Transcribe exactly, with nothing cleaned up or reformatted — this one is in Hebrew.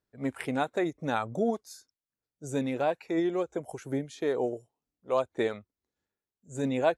מבחינת ההתנהגות, זה נראה כאילו אתם חושבים ש... או לא אתם. זה נראה